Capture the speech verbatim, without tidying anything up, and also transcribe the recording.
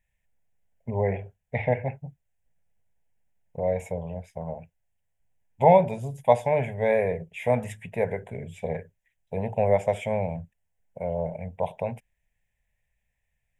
Ouais, ouais, c'est vrai, c'est vrai. Bon, de toute façon, je vais, je vais en discuter avec eux. C'est c'est une conversation euh, importante.